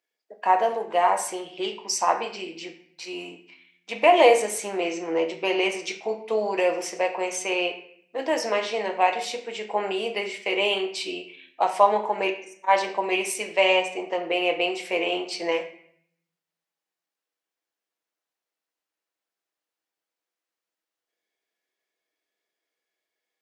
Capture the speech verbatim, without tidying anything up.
Cada lugar, assim, rico, sabe? De, de, de, de beleza, assim mesmo, né? De beleza, de cultura. Você vai conhecer... Meu Deus, imagina, vários tipos de comidas diferentes. A forma como eles agem, como eles se vestem também é bem diferente, né?